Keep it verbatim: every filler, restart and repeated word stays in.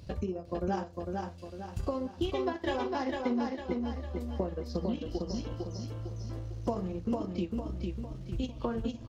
Acordar, acordar, acordar. ¿Con quién va a trabajar este músico? Con los oblicuos, con el glúteo y con los